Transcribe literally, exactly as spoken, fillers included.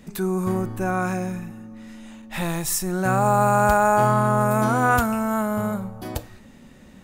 तू होता है है सिला